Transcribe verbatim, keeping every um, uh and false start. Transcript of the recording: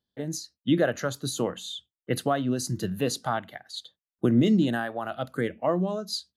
You got to trust the source. It's why you listen to this podcast. When Mindy and I want to upgrade our wallets,